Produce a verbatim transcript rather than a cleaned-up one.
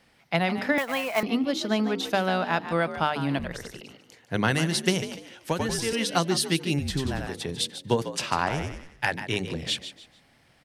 And I'm currently an English language fellow at Burapha University. And my name is Mick. For this series, I'll be speaking two languages, both Thai and English.